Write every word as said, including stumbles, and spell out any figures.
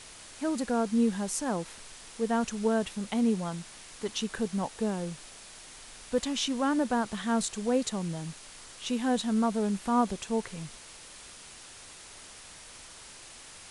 Hildegard knew herself, without a word from anyone, that she could not go. But as she ran about the house to wait on them, she heard her mother and father talking.